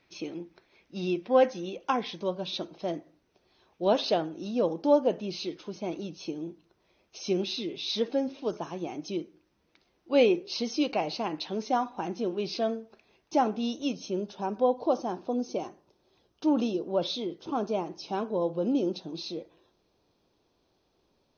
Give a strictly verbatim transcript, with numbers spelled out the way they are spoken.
情，已波及二十多个省份。我省已有多个地市出现疫情，形势十分复杂严峻。为持续改善城乡环境卫生，降低疫情传播扩散风险，助力我市创建全国文明城市，